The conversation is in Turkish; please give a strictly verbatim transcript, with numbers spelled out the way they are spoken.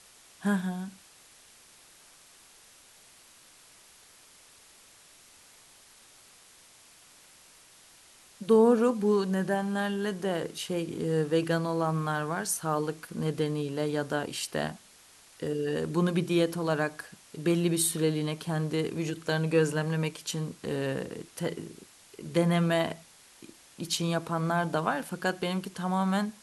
Hı hı. Doğru, bu nedenlerle de şey e, vegan olanlar var sağlık nedeniyle ya da işte e, bunu bir diyet olarak belli bir süreliğine kendi vücutlarını gözlemlemek için e, te- deneme için yapanlar da var. Fakat benimki tamamen